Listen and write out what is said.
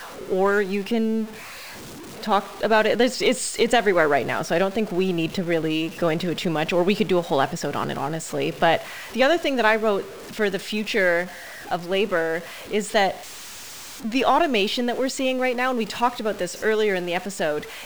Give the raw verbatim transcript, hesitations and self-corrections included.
or you can talk about it. It's, it's it's everywhere right now, so I don't think we need to really go into it too much, or we could do a whole episode on it, honestly. But the other thing that I wrote for the future of labor is that the automation that we're seeing right now, and we talked about this earlier in the episode,